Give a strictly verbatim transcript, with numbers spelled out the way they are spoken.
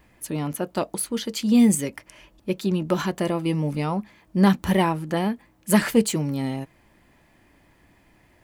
to usłyszeć język, jakimi bohaterowie mówią, naprawdę zachwycił mnie.